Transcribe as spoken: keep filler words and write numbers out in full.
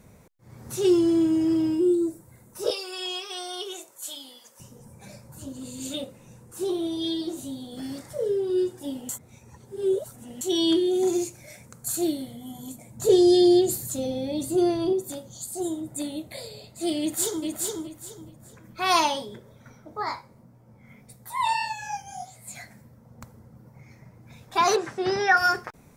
Cheese, cheese, cheese, cheese, cheese, cheese, cheese, cheese, cheese, cheese. Hey, what? Can you feel?